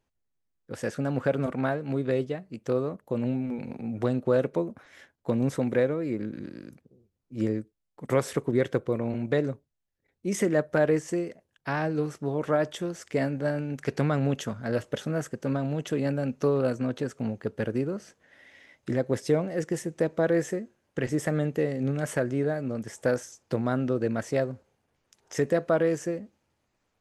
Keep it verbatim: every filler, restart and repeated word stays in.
O sea, es una mujer normal, muy bella y todo, con un buen cuerpo, con un sombrero y el, y el rostro cubierto por un velo. Y se le aparece a los borrachos que andan, que toman mucho, a las personas que toman mucho y andan todas las noches como que perdidos. Y la cuestión es que se te aparece precisamente en una salida en donde estás tomando demasiado. Se te aparece